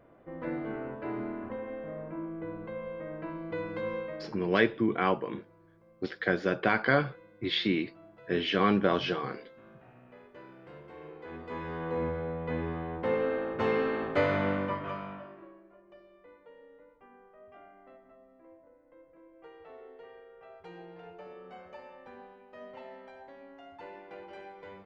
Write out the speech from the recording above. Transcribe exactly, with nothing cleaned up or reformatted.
On the Light Blue album with Kazutaka Ishii as Jean Valjean.